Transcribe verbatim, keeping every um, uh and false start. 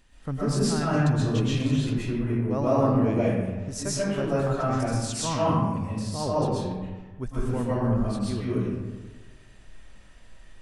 From this, From this time until the change of puberty well underway, his sexual life continued strong in solitude with the former promiscuity.